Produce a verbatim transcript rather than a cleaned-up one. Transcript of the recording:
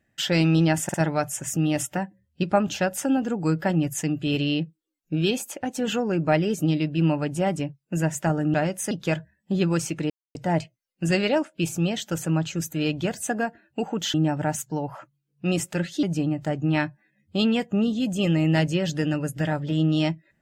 меня сорваться с места и помчаться на другой конец империи. Весть о тяжелой болезни любимого дяди застала Мирайцикер, его секретарь, заверял в письме, что самочувствие герцога ухудшило меня врасплох. Мистер Хи день ото дня, и нет ни единой надежды на выздоровление.